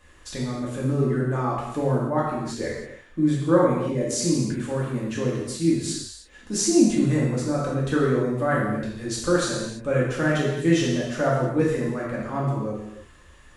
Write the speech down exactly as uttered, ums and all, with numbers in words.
resting on the familiar knob-thorn walking stick, whose growing he had seen before he enjoyed its use. The scene to him was not the material environment of his person, but a tragic vision that traveled with him like an envelope.